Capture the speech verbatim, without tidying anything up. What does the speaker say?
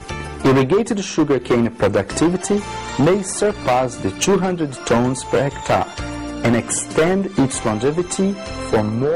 Irrigated sugarcane productivity may surpass the two hundred tons per hectare and extend its longevity for more